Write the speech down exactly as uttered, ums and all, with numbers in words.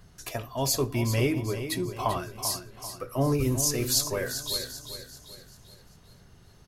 can also be made with two pawns, but only in safe squares.